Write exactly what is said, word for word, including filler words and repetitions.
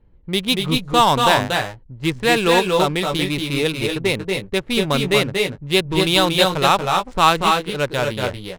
मिगी गुस्सा औंदा ऐ जिसलै लोक तमिल टीवी सीरियल दिखदे न ते फ्ही मनदे न जे दुनिया उं'दे खलाफ साजिश रचा दी ऐ।